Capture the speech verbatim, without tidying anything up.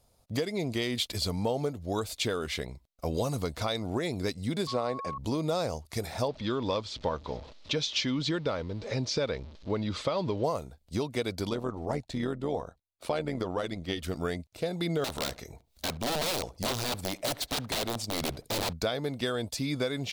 Getting engaged is a moment worth cherishing. A one-of-a-kind ring that you design at Blue Nile can help your love sparkle. Just choose your diamond and setting. When you've found the one, you'll get it delivered right to your door. Finding the right engagement ring can be nerve-wracking. At Blue Nile, you'll have the expert guidance needed and a diamond guarantee that ensures